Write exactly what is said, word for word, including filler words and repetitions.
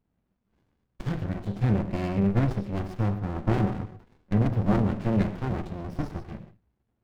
Patrick attended the University of South Alabama and went to Loma Junior College in Mississippi.